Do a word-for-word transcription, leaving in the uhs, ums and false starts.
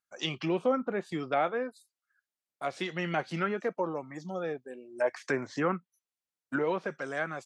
Incluso entre ciudades, así, me imagino yo que por lo mismo de de la extensión, luego se pelean